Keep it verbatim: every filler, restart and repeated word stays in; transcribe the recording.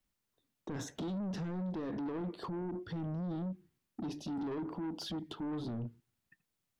Das Gegenteil der Leukopenie ist die Leukozytose.